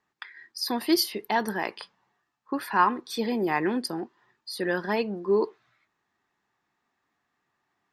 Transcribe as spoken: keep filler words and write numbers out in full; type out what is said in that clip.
Son fils fut Erdreich Huffarm qui régna longtemps sur le Rhétgau.